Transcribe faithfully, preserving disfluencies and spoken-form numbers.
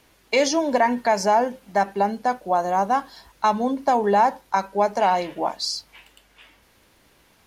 És un gran casal de planta quadrada amb un teulat a quatre aigües.